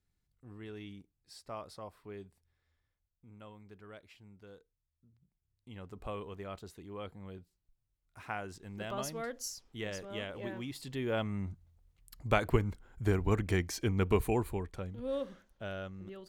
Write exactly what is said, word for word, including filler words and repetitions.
really starts off with knowing the direction that, you know, the poet or the artist that you're working with has in the their buzzwords mind. Buzzwords. Yeah, well. yeah. yeah. We, we used to do um, back when there were gigs in the before four time. Oh, um, the old